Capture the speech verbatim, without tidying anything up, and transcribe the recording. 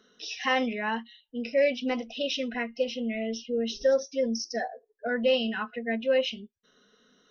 Chandra encouraged meditation practitioners who were still students to ordain after graduation.